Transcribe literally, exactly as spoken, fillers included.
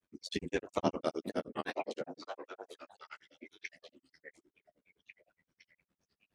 So you never thought about it.